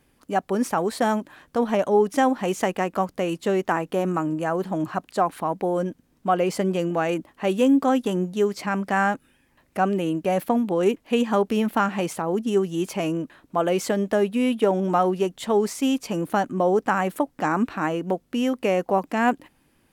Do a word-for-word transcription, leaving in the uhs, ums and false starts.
日本首相都係澳洲喺世界各地最大嘅盟友同合作夥伴。莫里遜認為係應該應邀參加今年嘅峰會，氣候變化係首要議程。莫里遜對於用貿易措施懲罰冇大幅減排目標嘅國家，